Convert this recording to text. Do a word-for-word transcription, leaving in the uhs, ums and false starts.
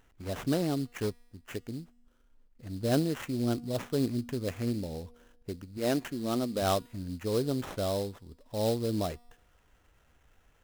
Yes, ma'am, chirped the chicken. And then as she went rustling into the haymow, they began to run about and enjoy themselves with all their might.